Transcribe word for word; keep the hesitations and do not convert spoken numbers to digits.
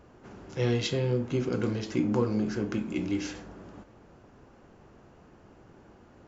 an additional gift A domestic bond makes A big lift